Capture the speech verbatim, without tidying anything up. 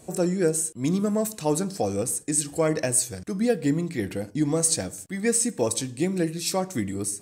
of the U S, minimum of one thousand followers is required as well. To be a gaming creator, you must have previously posted game-related short videos